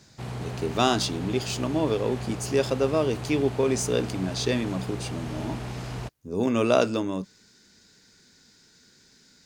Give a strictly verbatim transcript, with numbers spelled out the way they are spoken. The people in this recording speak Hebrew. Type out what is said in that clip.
וכיוון שהמליך שלמה וראו כי הצליח הדבר, הכירו כל ישראל כי מהשם היא מלכות שלמה, והוא נולד לו מאוד.